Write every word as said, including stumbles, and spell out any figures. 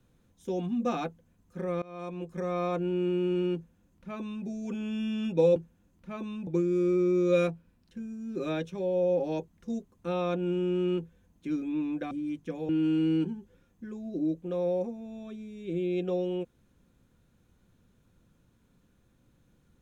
สมบัติครามครันทำบุญบกทำเบื่อเชื่อชอบทุกอันจึงได้จนลูกน้อยนง